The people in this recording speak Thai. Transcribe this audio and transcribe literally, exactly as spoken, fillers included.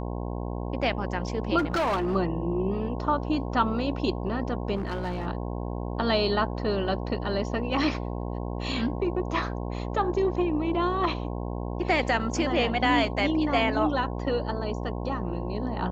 พี่แต่พอจำชื่อเพลงเมื่อได้ไหมก่อนเหมือนถ้าพี่จำไม่ผิดน่าจะเป็นอะไรอะอะไรรักเธอรักเธออะไรสักอย่าง อืม พี่ก็จำจำชื่อเพลงไม่ได้ พี่แต่จำชื่ออะไรเพลงอะไม่ได้ ยิ่งแต่ยิ่งพี่แต่นานร้อยิ่งงรักเธออะไรสักอย่างหนึ่งนี่เลยอะ